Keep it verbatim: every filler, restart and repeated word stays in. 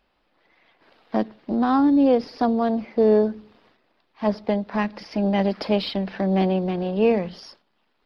But Malini is someone who has been practicing meditation for many, many years.